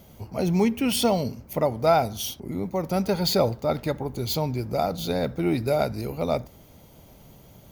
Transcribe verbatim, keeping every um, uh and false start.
mas muitos são fraudados. O importante é ressaltar que a proteção de dados é prioridade. Eu relato